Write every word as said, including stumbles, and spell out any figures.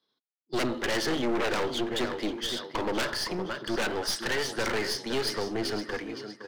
L'empresa lliurarà els objectius, com a màxim, durant els tres darrers dies del mes anterior.